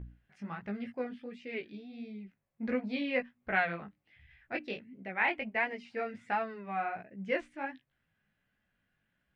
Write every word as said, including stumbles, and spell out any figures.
с матом ни в коем случае и другие правила. Окей, давай тогда начнем с самого детства.